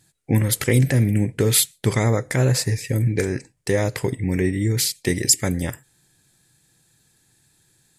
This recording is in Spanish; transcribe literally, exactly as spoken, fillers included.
Unos treinta minutos duraba cada sesión del Teatro y Modillos de España.